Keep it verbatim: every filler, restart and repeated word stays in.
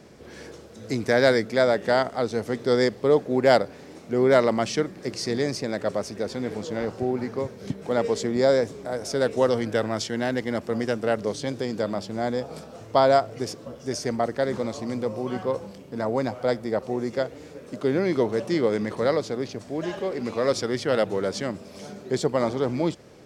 instalar el C L A D acá a los efectos de procurar lograr la mayor excelencia en la capacitación de funcionarios públicos, con la posibilidad de hacer acuerdos internacionales que nos permitan traer docentes internacionales para des desembarcar el conocimiento público en las buenas prácticas públicas y con el único objetivo de mejorar los servicios públicos y mejorar los servicios a la población. Eso para nosotros es muy